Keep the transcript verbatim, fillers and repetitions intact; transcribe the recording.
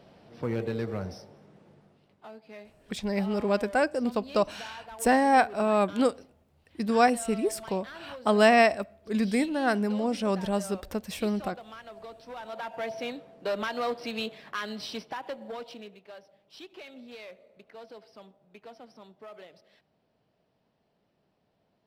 for your deliverance. Починає ігнорувати, так? Ну, тобто, це, е, ну, відбувається різко, але людина не може одразу запитати, що не так.